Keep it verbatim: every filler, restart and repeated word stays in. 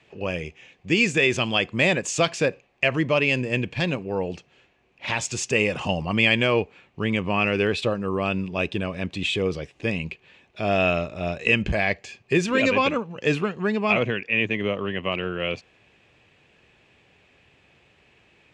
way. These days, I'm like, man, it sucks that everybody in the independent world has to stay at home. I mean, I know Ring of Honor, they're starting to run like, you know, empty shows, I think. Uh, uh, Impact. Is Ring yeah, of Honor? Been, is Ring of Honor? I haven't heard anything about Ring of Honor. Uh,